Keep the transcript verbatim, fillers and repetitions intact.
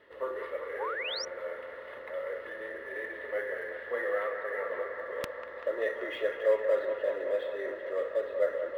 purpose of it is, and uh, uh, if you need, if you need to make a swing around and take another look, you will. Let me appreciate Joe President Kenny Misty, who's doing plenty of